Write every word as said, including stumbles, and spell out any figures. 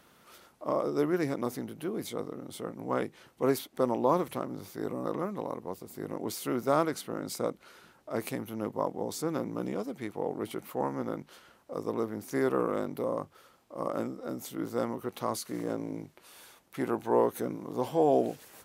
Uh, they really had nothing to do with each other in a certain way. But I spent a lot of time in the theater, and I learned a lot about the theater. It was through that experience that I came to know Bob Wilson and many other people, Richard Foreman and uh, the Living Theater, and, uh, uh, and and through them, Grotowski and Peter Brook and the whole